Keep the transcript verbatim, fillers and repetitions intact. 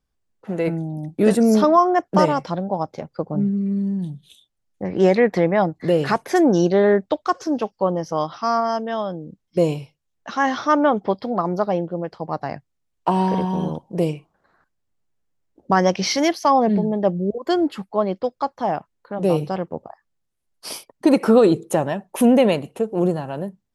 근데 음, 요즘, 상황에 따라 네. 다른 것 같아요, 그건. 음, 예를 들면, 네, 같은 일을 똑같은 조건에서 하면, 네. 하, 하면 보통 남자가 임금을 더 받아요. 아, 그리고, 네. 만약에 신입사원을 음, 뽑는데 모든 조건이 똑같아요. 그럼 네. 남자를 뽑아요. 근데 그거 있잖아요. 군대 메리트? 우리나라는?